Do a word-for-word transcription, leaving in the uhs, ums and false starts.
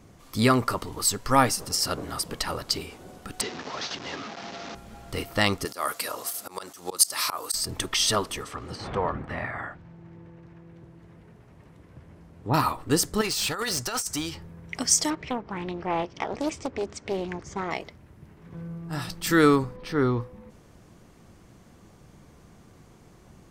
The young couple was surprised at the sudden hospitality, but didn't question him. They thanked the Dark Elf and went towards the house and took shelter from the storm there. Wow, this place sure is dusty. Oh, stop your whining, Greg. At least it beats being outside. Ah, true, true.